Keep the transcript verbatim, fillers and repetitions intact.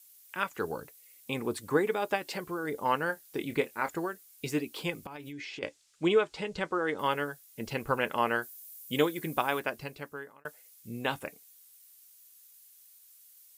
afterward. And what's great about that temporary honor that you get afterward is that it can't buy you shit. When you have ten temporary honor and ten permanent honor, you know what you can buy with that ten temporary honor? Nothing.